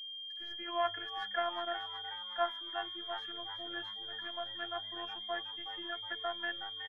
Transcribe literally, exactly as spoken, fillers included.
Στις δύο άκρες της κάμαρας κάθουνταν δύο βασιλοπούλες με κρεμασμένα πρόσωπα και χείλια πεταμένα.